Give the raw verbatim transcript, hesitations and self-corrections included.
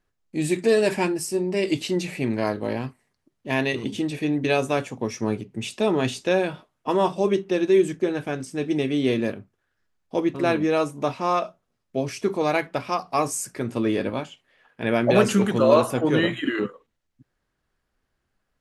Yüzüklerin Efendisi'nde ikinci film galiba ya. Yani Hmm. ikinci film biraz daha çok hoşuma gitmişti ama işte ama Hobbitleri de Yüzüklerin Efendisi'nde bir nevi yeğlerim. Hobbitler Hmm. biraz daha boşluk olarak daha az sıkıntılı yeri var. Hani ben Ama birazcık o çünkü daha konulara az konuya takıyorum. giriyor.